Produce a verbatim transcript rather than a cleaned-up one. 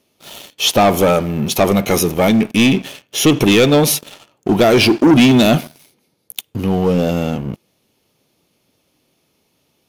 Estava, estava na casa de banho e, surpreendam-se, o gajo urina no, uh,